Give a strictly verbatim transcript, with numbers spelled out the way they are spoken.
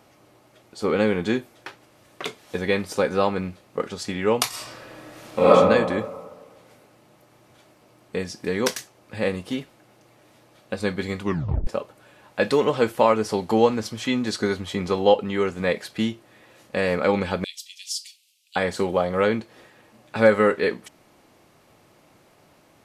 So what we're now going to do is again select the Zalman virtual C D ROM, and what I should now do is, there you go, hit any key. It's now booting into up. I don't know how far this will go on this machine, just because this machine's a lot newer than X P. Um, I only had an X P disk I S O lying around. However, it